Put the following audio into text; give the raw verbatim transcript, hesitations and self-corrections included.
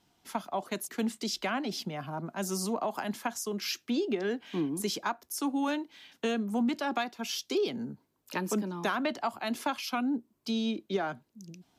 einfach auch jetzt künftig gar nicht mehr haben. Also so auch einfach so ein Spiegel mhm. sich abzuholen, äh, wo Mitarbeiter stehen. Ganz und genau. damit auch einfach schon die, ja,